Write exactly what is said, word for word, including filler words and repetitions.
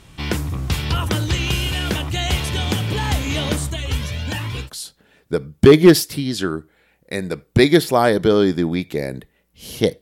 The biggest teaser and the biggest liability of the weekend hit.